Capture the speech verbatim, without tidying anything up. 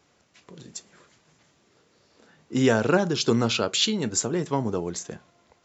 Позитив. И я рада, что наше общение доставляет вам удовольствие.